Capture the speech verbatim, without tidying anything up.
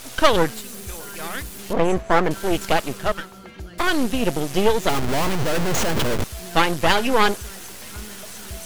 Colored two-door yarn. Rain Farm and Fleet's got you covered. Unbeatable deals on lawn and garden center. Find value on